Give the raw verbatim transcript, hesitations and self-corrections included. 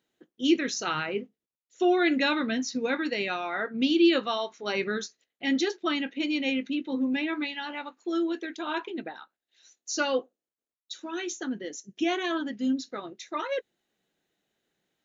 either side, foreign governments, whoever they are, media of all flavors, and just plain opinionated people who may or may not have a clue what they're talking about. So try some of this. Get out of the doom scrolling. Try it.